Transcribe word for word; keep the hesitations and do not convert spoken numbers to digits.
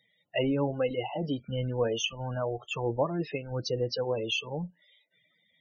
اليوم الأحد اثنين وعشرين أكتوبر ألفين وثلاثة وعشرين